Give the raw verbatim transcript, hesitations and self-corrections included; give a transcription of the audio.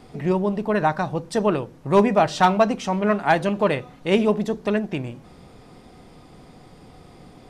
গৃহবন্দী করে রাখা হচ্ছে বলেও রবিবার সাংবাদিক সম্মেলন আয়োজন করে এই অভিযোগ তোলেন তিনি।